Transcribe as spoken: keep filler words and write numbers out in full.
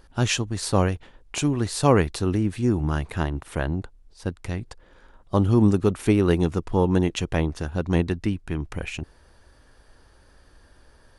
"I shall be sorry, truly sorry, to leave you, my kind friend," said Kate, on whom the good feeling of the poor miniature painter had made a deep impression.